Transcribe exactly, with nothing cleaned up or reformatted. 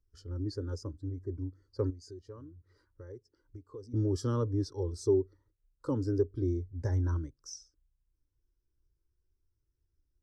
emotional abuse, and that's something we could do some research on, right? Because emotional abuse also comes into play dynamics.